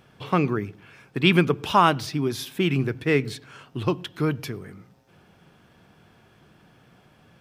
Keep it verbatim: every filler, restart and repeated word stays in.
hungry that even the pods he was feeding the pigs looked good to him.